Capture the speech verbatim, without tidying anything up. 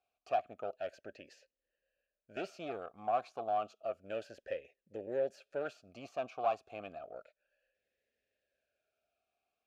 technical expertise. This year marks the launch of Gnosis Pay, the world's first decentralized payment network.